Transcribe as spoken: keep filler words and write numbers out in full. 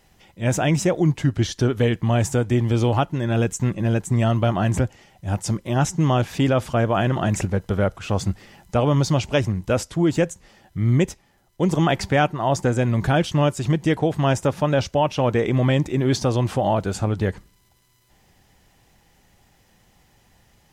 Er ist eigentlich der untypischste Weltmeister, den wir so hatten in der letzten, in den letzten Jahren beim Einzel. Er hat zum ersten Mal fehlerfrei bei einem Einzelwettbewerb geschossen. Darüber müssen wir sprechen. Das tue ich jetzt mit unserem Experten aus der Sendung Kaltschneuzig, mit Dirk Hofmeister von der Sportschau, der im Moment in Östersund vor Ort ist. Hallo Dirk.